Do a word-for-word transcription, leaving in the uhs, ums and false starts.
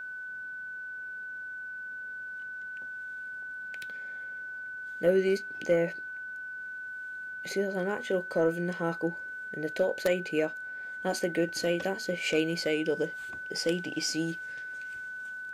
Now these the see there's a natural curve in the hackle in the top side here. That's the good side, that's the shiny side, or the, the side that you see.